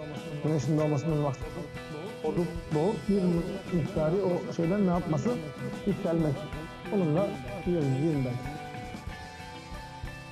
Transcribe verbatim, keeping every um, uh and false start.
Güneşin, güneşin doğmasının maksatı doğup, doğup bir miktarı o şeyden ne yapması? Yükselmek. Onunla yirmi yirmi belki.